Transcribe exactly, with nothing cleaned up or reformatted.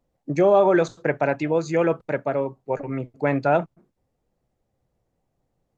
Yo hago los preparativos, yo lo preparo por mi cuenta.